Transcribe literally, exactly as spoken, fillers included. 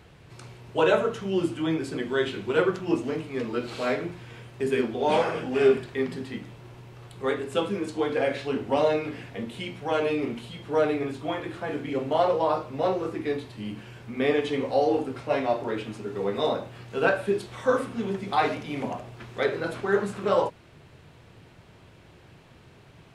Whatever tool is doing this integration, whatever tool is linking in libclang, is a long-lived entity. Right? It's something that's going to actually run and keep running and keep running, and it's going to kind of be a monolithic entity managing all of the Clang operations that are going on. Now that fits perfectly with the I D E model, right? And that's where it was developed.